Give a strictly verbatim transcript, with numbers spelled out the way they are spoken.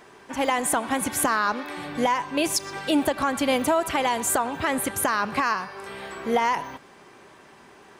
Thailand สองพันสิบสามและ Miss Intercontinental Thailand สองพันสิบสามค่ะและ